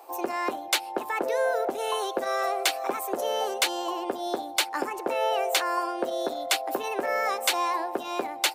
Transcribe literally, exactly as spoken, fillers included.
tonight. If I do pick up, I got some gin in me, a hundred bands on me. I'm feeling myself, yeah.